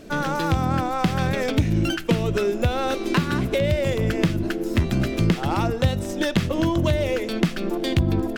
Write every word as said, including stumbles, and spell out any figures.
For the love I had, I let slip away.